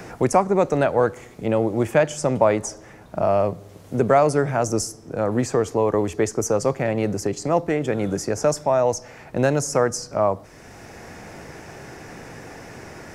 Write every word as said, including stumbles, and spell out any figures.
We talked about the network. You know, we fetch some bytes. Uh, the browser has this uh, resource loader, which basically says, OK, I need this H T M L page, I need the C S S files, and then it starts uh,